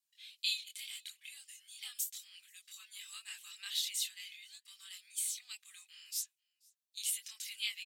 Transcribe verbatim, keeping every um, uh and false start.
Et il était la doublure de Neil Armstrong, le premier homme à avoir marché sur la Lune pendant la mission Apollo onze. Il s'est entraîné avec